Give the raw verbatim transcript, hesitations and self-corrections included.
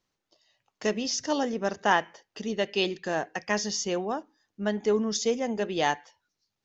Que visca la llibertat! —crida aquell que, a casa seua, manté un ocell engabiat.